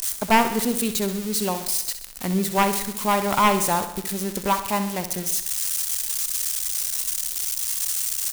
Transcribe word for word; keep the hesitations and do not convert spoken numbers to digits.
About little Vito who was lost, and his wife who cried her eyes out because of the Black Hand letters.